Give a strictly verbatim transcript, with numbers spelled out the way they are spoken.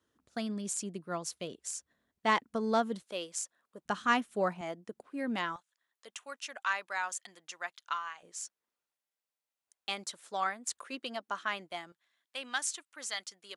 plainly see the girl's face. That beloved face with the high forehead, the queer mouth, the tortured eyebrows, and the direct eyes. And to Florence, creeping up behind them, they must have presented the